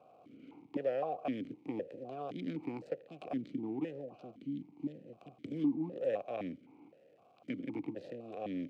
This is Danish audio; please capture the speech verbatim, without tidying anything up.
Det var, at jeg bruger i den fabrik Antinola-huset, de med at blive ud af, hvad kan man sige,